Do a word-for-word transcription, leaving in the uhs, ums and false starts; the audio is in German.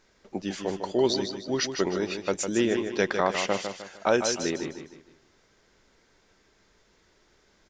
die von Krosigk ursprünglich als Lehen der Grafschaft Alsleben.